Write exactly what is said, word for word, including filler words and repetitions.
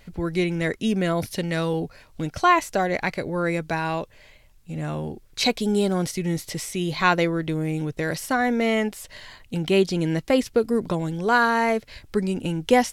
people were getting their emails to know when class started, I could worry about, you know, checking in on students to see how they were doing with their assignments, engaging in the Facebook group, going live, bringing in guest